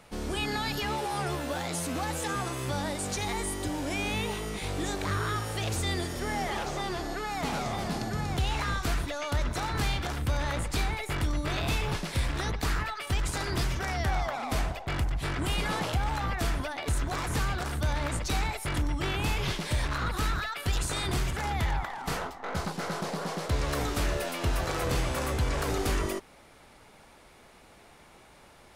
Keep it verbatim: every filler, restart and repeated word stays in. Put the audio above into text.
We're not your war of us, what's all of us? Just do it. Look how I'm fixing the thrill. Get on the floor, don't make a fuss. Just do it. Look how I'm fixing the thrill. We're not your war of us, what's all of us? Just do it. Uh-huh, I'm fixing the thrill.